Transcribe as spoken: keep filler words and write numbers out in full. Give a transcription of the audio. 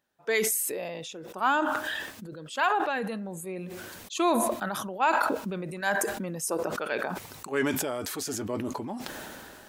בייס של טראמפ, וגם שם ביידן מוביל. שוב, אנחנו רק במדינת מינסוטה כרגע. רואים את הדפוס הזה בעוד מקומות?